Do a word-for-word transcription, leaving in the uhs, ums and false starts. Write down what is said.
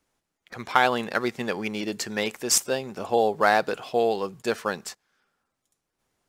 compiling everything that we needed to make this thing, the whole rabbit hole of different